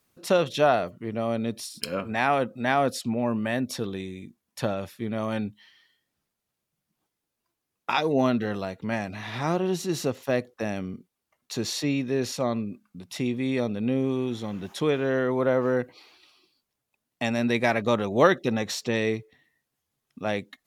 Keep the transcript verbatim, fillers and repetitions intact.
tough job, you know, and it's Yeah. now it now it's more mentally tough, you know, and I wonder like, man, how does this affect them to see this on the T V, on the news, on the Twitter or whatever, and then they got to go to work the next day like